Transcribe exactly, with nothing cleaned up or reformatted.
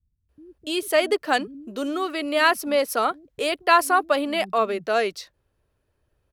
ई सदिखन दुनू विन्यासमे सँ एकटासँ पहिने अबैत अछि।